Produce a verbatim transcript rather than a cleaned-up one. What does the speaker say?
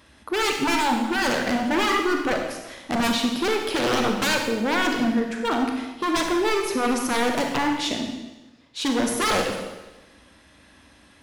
Great long leather and valuable books, and as she carried Caleb about the world in her trunk, he recommends her to saw it at action. She was safe.